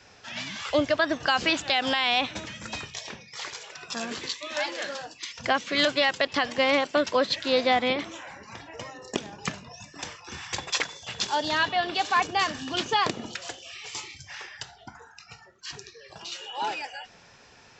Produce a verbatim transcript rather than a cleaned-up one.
उनके पास काफ़ी स्टेमिना है। हाँ। काफ़ी लोग यहाँ पे थक गए हैं पर कोशिश किए जा रहे हैं। और यहाँ पे उनके पार्टनर गुलशन।